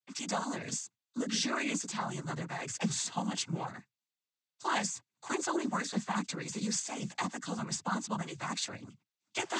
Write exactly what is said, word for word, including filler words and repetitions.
fifty dollars, luxurious Italian leather bags, and so much more. Plus, Quince only works with factories that use safe, ethical, and responsible manufacturing. Get the